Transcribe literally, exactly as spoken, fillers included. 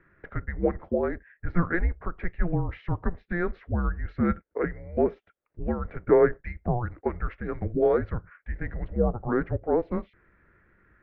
It could be one client. Is there any particular circumstance where you said, I must learn to dive deeper and understand the whys, or do you think it was more of a gradual process?